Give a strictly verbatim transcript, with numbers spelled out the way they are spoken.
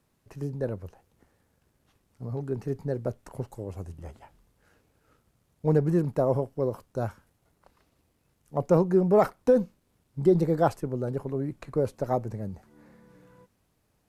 Tritner bula. Ama hulgun tritner bat kulku olsa dillaja. Ona bilirim tağı hok bolakta. Ata hulgun bıraktın. Genceke gastı bulan. Jekulu iki köste kabı degende.